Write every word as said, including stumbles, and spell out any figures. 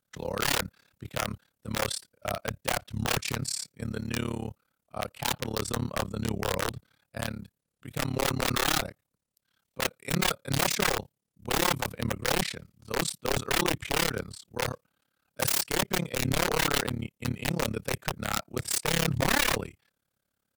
Lord, and become the most uh, adept merchants in the new uh, capitalism of the new world, and become more and more neurotic. But in the initial wave of immigration, those those early Puritans were escaping a new order in, in England that they could not withstand morally.